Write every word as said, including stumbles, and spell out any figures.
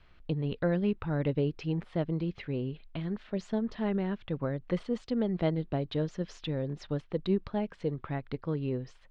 In the early part of eighteen seventy-three, and for some time afterward, the system invented by Joseph Stearns was the duplex in practical use.